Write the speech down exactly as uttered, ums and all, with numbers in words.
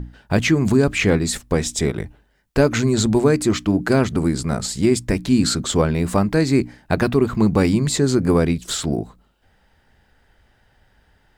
о чем вы общались в постели. Также не забывайте, что у каждого из нас есть такие сексуальные фантазии, о которых мы боимся заговорить вслух.